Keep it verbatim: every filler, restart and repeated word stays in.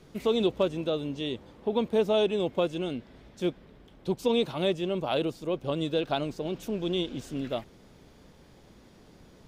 성이 높아진다든지 혹은 폐사율이 높아지는, 즉 독성이 강해지는 바이러스로 변이될 가능성은 충분히 있습니다.